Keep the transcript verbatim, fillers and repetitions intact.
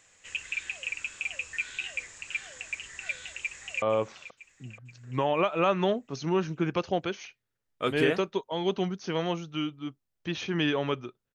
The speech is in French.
Euh, pff, non, là, là, non, parce que moi, je me connais pas trop en pêche. Ok. Mais toi, to- en gros, ton but, c'est vraiment juste de, de pêcher, mais en mode